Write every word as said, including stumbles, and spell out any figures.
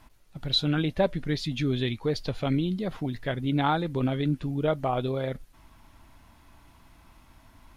La personalità più prestigiosa di questa famiglia fu il cardinale Bonaventura Badoer.